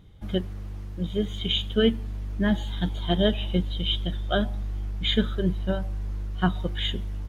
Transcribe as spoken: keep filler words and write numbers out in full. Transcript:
Ҭакԥзы сышьҭоит, нас ҳацҳаражәҳәаҩцәа шьҭахьҟа ишыхынҳәуа ҳахәаԥшып.